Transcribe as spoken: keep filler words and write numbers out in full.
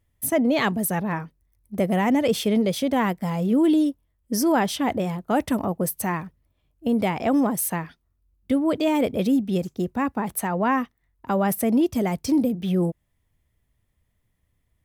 sanne a bazara daga ranar ashirin da shida ga Yuli zuwa sha ɗaya ga watan Agusta, inda 'yan wasa dubu ɗaya da ɗari biyar ke fafatawa a wasanni talatin da biyu.